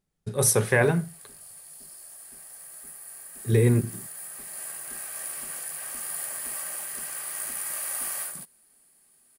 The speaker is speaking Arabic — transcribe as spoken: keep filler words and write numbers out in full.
بتأثر فعلا. لأن